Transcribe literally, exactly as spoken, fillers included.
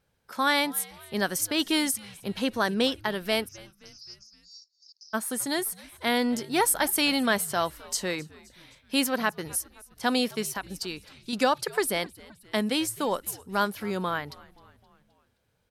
clients, in other speakers, in people I meet at events, us listeners, and yes, I see it in myself too. Here's what happens. Tell me if this happens to you. You go up to present and these thoughts run through your mind.